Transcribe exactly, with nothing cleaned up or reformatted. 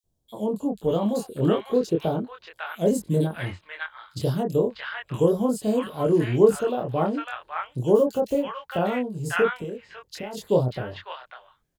ᱩᱱᱠᱩ ᱯᱚᱨᱟᱢᱚᱥ ᱮᱢᱚᱜ ᱠᱚ ᱪᱮᱛᱟᱱ ᱟᱹᱲᱤᱥ ᱢᱮᱱᱟᱜᱼᱟ, ᱡᱟᱦᱟᱸ ᱫᱚ ᱜᱚᱲᱦᱚᱱ ᱥᱟᱹᱦᱤᱡ ᱟᱹᱨᱩ ᱨᱩᱣᱟᱹᱲ ᱥᱟᱞᱟᱜ ᱵᱟᱝ ᱜᱚᱲᱚ ᱠᱟᱛᱮ ᱴᱟᱲᱟᱝ ᱦᱤᱥᱟᱹᱵᱛᱮ ᱪᱟᱨᱡ ᱠᱚ ᱦᱟᱛᱟᱣᱟ ᱾